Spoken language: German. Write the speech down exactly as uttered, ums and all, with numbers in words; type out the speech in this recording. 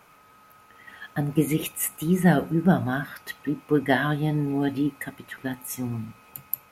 Angesichts dieser Übermacht blieb Bulgarien nur die Kapitulation.